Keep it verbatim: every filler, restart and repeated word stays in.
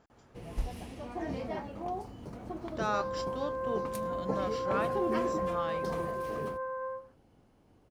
Так, что тут нажать, не знаю.